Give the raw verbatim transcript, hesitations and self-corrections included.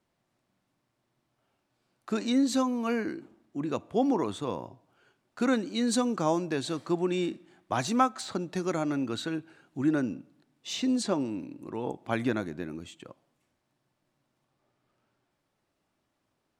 그 인성을 우리가 봄으로써 그런 인성 가운데서 그분이 마지막 선택을 하는 것을 우리는 신성으로 발견하게 되는 것이죠.